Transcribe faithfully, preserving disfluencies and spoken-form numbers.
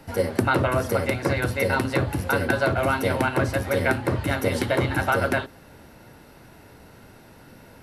Marlboro's working, so you stay arms you, and those around you, one was said welcome, you have to sit in a part of the